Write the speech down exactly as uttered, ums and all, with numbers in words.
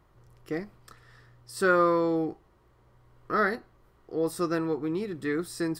Okay, so all right. Also, then what we need to do, since